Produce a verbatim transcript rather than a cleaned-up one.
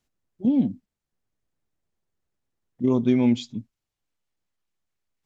Hmm. Yo, duymamıştım.